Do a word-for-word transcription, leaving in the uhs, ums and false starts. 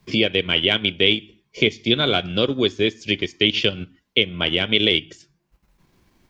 de Miami-Dade gestiona la Northwest District Station en Miami Lakes.